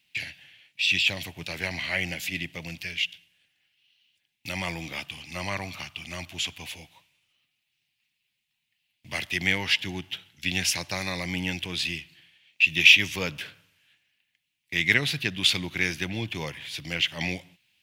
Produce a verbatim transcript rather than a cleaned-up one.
Știți ce am făcut? Aveam haină firii pământești. N-am alungat-o, n-am aruncat-o, n-am pus-o pe foc. Bartimeu a știut, vine Satana la mine într-o zi și deși văd că e greu să te duci să lucrezi de multe ori, să mergi, am,